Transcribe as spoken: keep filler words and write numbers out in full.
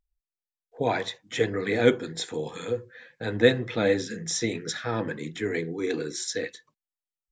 White generally opens for her and then plays and sings harmony during Wheeler's set.